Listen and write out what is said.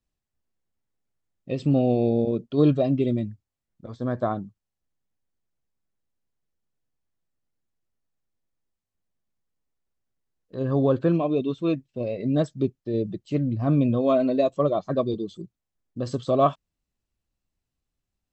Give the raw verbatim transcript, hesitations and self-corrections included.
اسمه اتناشر انجري مان، لو سمعت عنه. هو الفيلم ابيض واسود، فالناس بت بتشيل الهم ان هو انا ليه اتفرج على حاجه ابيض واسود. بس بصراحه